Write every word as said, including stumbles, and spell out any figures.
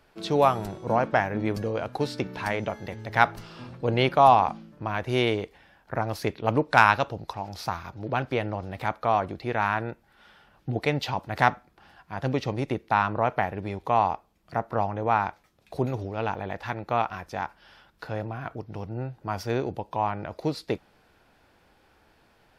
ช่วงหนึ่งร้อยแปดรีวิวโดย อะคูสติกไทย ดอท เน็ต นะครับวันนี้ก็มาที่รังสิตลำลูกกาครับผมคลองสามหมู่บ้านเปียนนท์นะครับก็อยู่ที่ร้านมูเก้นช็อปนะครับท่านผู้ชมที่ติดตามหนึ่งร้อยแปดรีวิวก็รับรองได้ว่าคุ้นหูแล้วล่ะหลายๆท่านก็อาจจะเคยมาอุดหนุนมาซื้ออุปกรณ์อะคูสติก